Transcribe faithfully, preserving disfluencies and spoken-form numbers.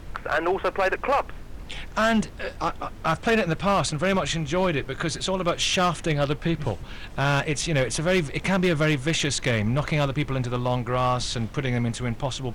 and also played at clubs. And uh, I, I've played it in the past and very much enjoyed it because it's all about shafting other people. Uh, it's you know it's a very it can be a very vicious game, knocking other people into the long grass and putting them into impossible